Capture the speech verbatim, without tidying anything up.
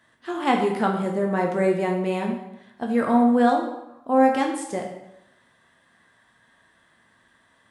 How have you come hither, my brave young man? Of your own will, or against it?